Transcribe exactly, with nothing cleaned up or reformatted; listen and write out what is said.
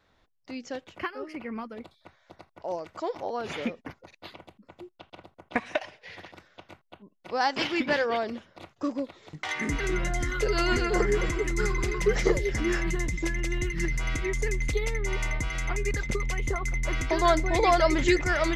Do you touch? Kind of oh. looks like your mother. Oh, come on, bro. Well, I think we better run. Go, go. You're so scary. I'm gonna put myself. Hold on, hold on. I'm a juker. I'm a